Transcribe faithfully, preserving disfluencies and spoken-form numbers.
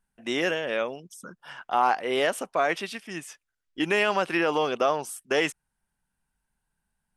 Cadeira é um. Ah, essa parte é difícil. E nem é uma trilha longa, dá uns dez